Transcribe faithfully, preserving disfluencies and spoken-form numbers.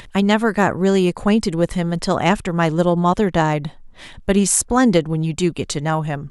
I never got really acquainted with him until after my little mother died, but he's splendid when you do get to know him.